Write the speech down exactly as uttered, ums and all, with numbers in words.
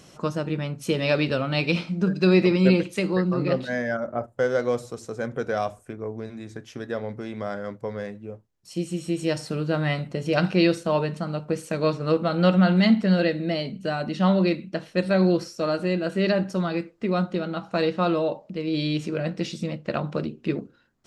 cosa prima insieme, capito? Non è che do- dovete venire il secondo che... Secondo ac- me a, a Ferragosto sta sempre traffico, quindi se ci vediamo prima è un po' meglio. Sì, sì, sì, sì, assolutamente. Sì, anche io stavo pensando a questa cosa. Norma- normalmente un'ora e mezza. Diciamo che da Ferragosto la, se- la sera, insomma, che tutti quanti vanno a fare i falò, devi, sicuramente ci si metterà un po' di più.